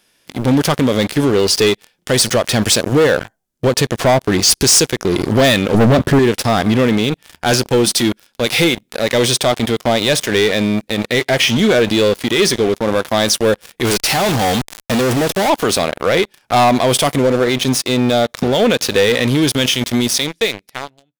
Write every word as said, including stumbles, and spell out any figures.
when we're talking about Vancouver real estate, prices have dropped ten percent. Where? What type of property specifically? When? Over what period of time? You know what I mean? As opposed to like, hey, like I was just talking to a client yesterday, and, and actually you had a deal a few days ago with one of our clients where it was a townhome and there was multiple offers on it, right? Um, I was talking to one of our agents in uh, Kelowna today, and he was mentioning to me, same thing, townhome,